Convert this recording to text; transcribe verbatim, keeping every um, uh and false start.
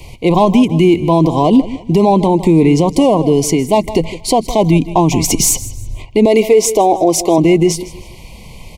et brandit des banderoles demandant que les auteurs de ces actes soient traduits en justice. Les manifestants ont scandé des